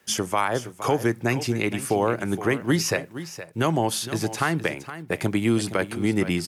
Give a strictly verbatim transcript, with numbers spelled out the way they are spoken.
Survive, COVID nineteen eighty-four, and the Great Reset, Nomos is a time bank that can be used by communities